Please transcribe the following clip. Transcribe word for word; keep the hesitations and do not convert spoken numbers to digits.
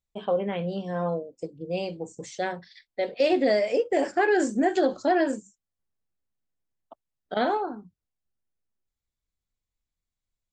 في حوالين عينيها وفي الجناب وفي وشها. طب ايه ده، ايه ده، خرز نزل خرز. اه.